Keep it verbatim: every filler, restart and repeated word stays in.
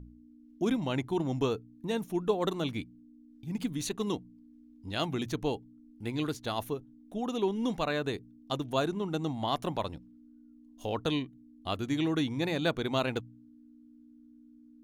ഒരു മണിക്കൂർ മുമ്പ് ഞാൻ ഫുഡ് ഓഡർ നൽകി, എനിക്ക് വിശക്കുന്നു. ഞാൻ വിളിച്ചപ്പോ നിങ്ങളുടെ സ്റ്റാഫ് കൂടുതൽ ഒന്നും പറയാതെ അത് വരുന്നുണ്ടെന്ന് മാത്രം പറഞ്ഞു. ഹോട്ടൽ അതിഥികളോട് ഇങ്ങനെയല്ല പെരുമാറേണ്ടത്.